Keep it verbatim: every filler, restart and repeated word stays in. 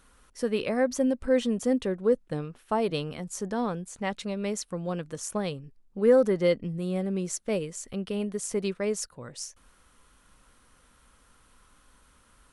So the Arabs and the Persians entered with them, fighting, and Sidon, snatching a mace from one of the slain, wielded it in the enemy's face and gained the city racecourse.